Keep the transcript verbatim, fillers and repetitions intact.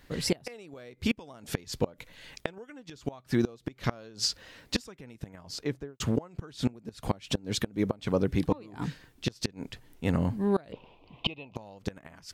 Yes. Anyway, people on Facebook, and we're going to just walk through those because, just like anything else, if there's one person with this question, there's going to be a bunch of other people oh, yeah. who just didn't, you know, right. get involved and ask.